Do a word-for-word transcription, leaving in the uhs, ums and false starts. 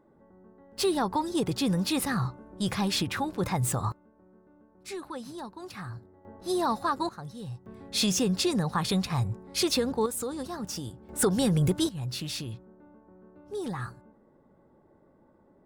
制药工业的智能制造已开始初步探索，智慧医药工厂、医药化工行业实现智能化生产，是全国所有药企所面临的必然趋势。密朗